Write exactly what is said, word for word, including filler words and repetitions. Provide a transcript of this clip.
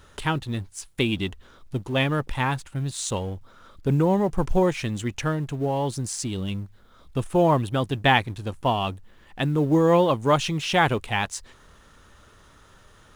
countenance faded, the glamour passed from his soul, the normal proportions returned to walls and ceiling, the forms melted back into the fog, and the whirl of rushing shadow cats